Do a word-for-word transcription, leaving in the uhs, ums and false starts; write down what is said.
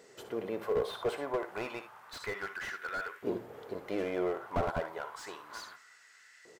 to leave for us, because we were really scheduled to shoot a lot of in, interior Malacanang scenes.